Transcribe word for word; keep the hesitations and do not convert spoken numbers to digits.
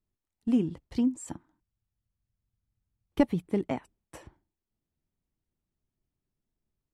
Lillprinsen. Kapitel ett.